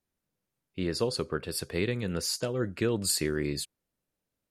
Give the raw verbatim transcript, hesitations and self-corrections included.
He is also participating in the Stellar Guild series.